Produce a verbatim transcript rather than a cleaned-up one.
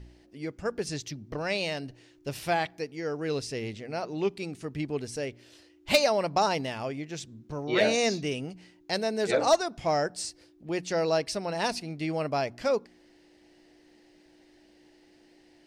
Your purpose is to brand the fact that you're a real estate agent. You're not looking for people to say, hey, I want to buy now. You're just branding. Yes. And then there's yep. other parts which are like someone asking, do you want to buy a Coke?